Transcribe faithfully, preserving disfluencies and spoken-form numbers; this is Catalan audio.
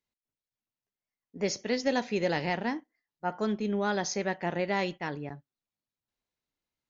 Després de la fi de la guerra va continuar la seva carrera a Itàlia.